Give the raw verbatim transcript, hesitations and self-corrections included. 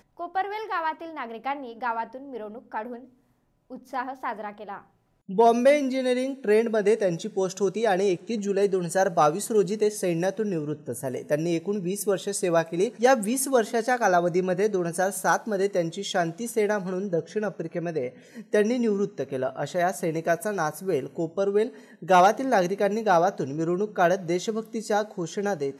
कोपरवेल गावातील नागरिकांनी गावातून मिरवणूक काढून उत्साह साजरा केला। बॉम्बे इंजिनिअरिंग ट्रेंडमध्ये त्यांची पोस्ट होती आणि एकतीस जुलै दोन हजार बावीस रोजी ते सैन्यातून निवृत्त झाले। त्यांनी एकूण वीस वर्ष सेवा केली। या वीस वर्षाच्या कालावधीमध्ये दोन हजार सात मध्ये त्यांची शांती सेना म्हणून दक्षिण आफ्रिकेमध्ये त्यांनी निवृत्त केलं। अशा या सैनिकाचा नाचवेल कोपरवेल गावातील नागरिकांनी गावातून मिरवणूक काढत देशभक्तीच्या घोषणा देत